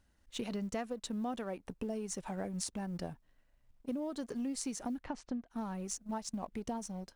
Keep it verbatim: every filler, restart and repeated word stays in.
She had endeavoured to moderate the blaze of her own splendour, in order that Lucy's unaccustomed eyes might not be dazzled.